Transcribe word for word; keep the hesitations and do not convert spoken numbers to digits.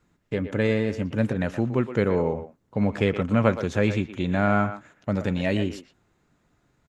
Siempre, siempre entrené fútbol, pero como que de pronto me faltó esa disciplina cuando tenía diez.